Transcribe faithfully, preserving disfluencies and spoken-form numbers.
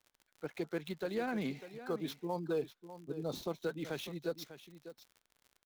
perché per gli italiani corrisponde una sorta di facilitazione